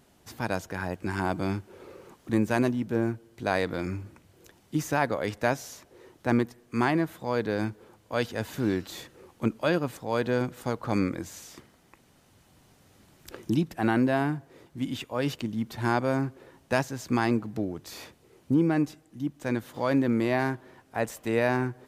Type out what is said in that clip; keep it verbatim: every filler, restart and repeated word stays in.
des Vaters gehalten habe und in seiner Liebe bleibe. Ich sage euch das, damit meine Freude euch erfüllt und eure Freude vollkommen ist. Liebt einander, wie ich euch geliebt habe, das ist mein Gebot. Niemand liebt seine Freunde mehr als der,